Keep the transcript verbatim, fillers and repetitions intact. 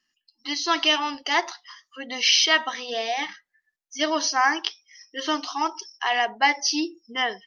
deux cent quarante-quatre rue de Chabrières, zéro cinq, deux cent trente à La Bâtie-Neuve.